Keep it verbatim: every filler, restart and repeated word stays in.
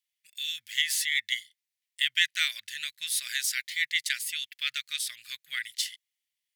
ଓଭିସିଡି ଏବେ ତା ଅଧୀନକୁ ଶହେ ଷାଠିଏଟି ଚାଷୀ ଉତ୍ପାଦକ ସଂଘକୁ ଆଣିଛି।